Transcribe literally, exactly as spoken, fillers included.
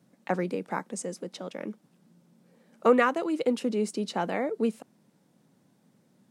everyday practices with children. Oh, now that we've introduced each other, we th-